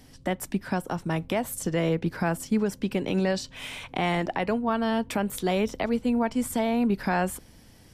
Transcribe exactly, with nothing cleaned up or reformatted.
That's because of my guest today, because he will speak in English and I don't want to translate everything what he's saying because